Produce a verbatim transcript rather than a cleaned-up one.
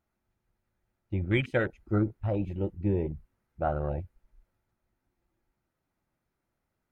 The research group page looked good, by the way.